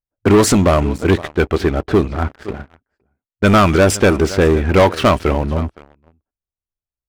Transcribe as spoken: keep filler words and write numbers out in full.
Rosenbaum ryckte på sina tunna axlar. Den andra ställde sig rakt framför honom.